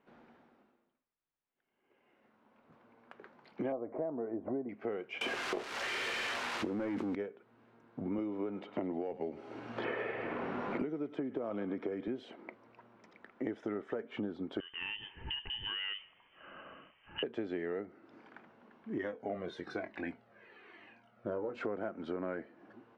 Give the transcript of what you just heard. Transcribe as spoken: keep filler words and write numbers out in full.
Now the camera is really perched. We may even get movement and wobble. Look at the two dial indicators. If the reflection isn't too set to zero. Yeah, almost exactly. Now watch what happens when I